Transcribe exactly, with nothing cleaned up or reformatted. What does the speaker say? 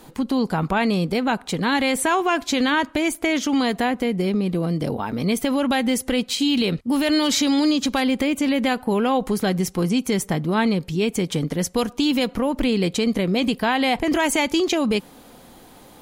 începutul campaniei de vaccinare s-au vaccinat peste jumătate de milion de oameni. Este vorba despre Chile. Guvernul și municipalitățile de acolo au pus la dispoziție stadioane, piețe, centre sportive, propriile centre medicale pentru a se atinge obiectivele